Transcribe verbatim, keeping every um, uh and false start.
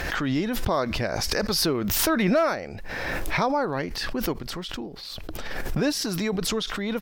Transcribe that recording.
Creative Podcast, episode thirty-nine, How I Write with Open Source Tools. This is the Open Source Creative